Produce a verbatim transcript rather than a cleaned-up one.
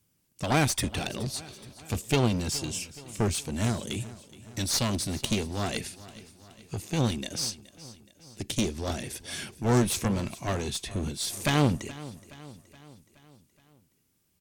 The last two titles, Fulfillingness' first finale and Songs in the Key of Life. Fulfillingness, the key of life. Words from an artist who has found it.